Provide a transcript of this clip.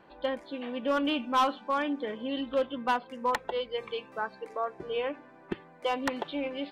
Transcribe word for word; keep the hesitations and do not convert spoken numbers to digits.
touching. We don't need mouse pointer. He will go to basketball page and take basketball player. Then he'll change his